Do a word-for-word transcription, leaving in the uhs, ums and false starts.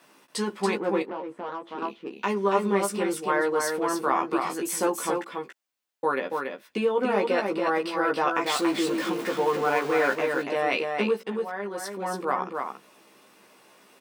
To the point where we I love my Skims wireless form bra because it's so comfortable. Supportive. The older the older I get, the I get, more I care about actually being comfortable in what I wear every day. And with, and with wireless form bra.